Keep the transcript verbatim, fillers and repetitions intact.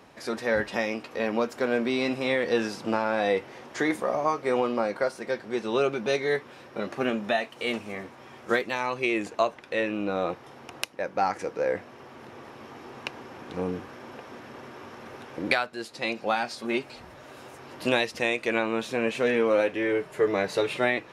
Exoterra tank, and what's going to be in here is my tree frog, and when my crested gecko gets a little bit bigger, I'm going to put him back in here. Right now he is up in uh, that box up there. Um, got this tank last week. It's a nice tank, and I'm just going to show you what I do for my substrate.